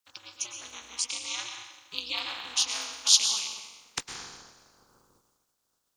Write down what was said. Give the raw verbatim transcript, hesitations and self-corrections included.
Azkenean, ilara luze hau zegoen.